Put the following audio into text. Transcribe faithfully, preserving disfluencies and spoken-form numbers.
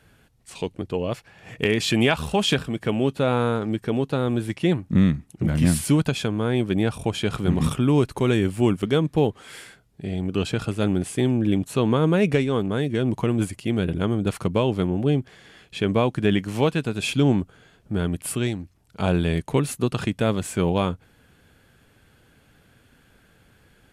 צחוק מטורף, שנהיה חושך מכמות, ה, מכמות המזיקים. Mm, הם כיסו את השמיים ונהיה חושך ומחלו את כל היבול, וגם פה מדרשי חז"ל מנסים למצוא מה, מה ההיגיון, מה ההיגיון בכל המזיקים האלה, למה הם דווקא באו, והם אומרים שהם באו כדי לגבות את התשלום מהמצרים על כל שדות החיטה והשעורה,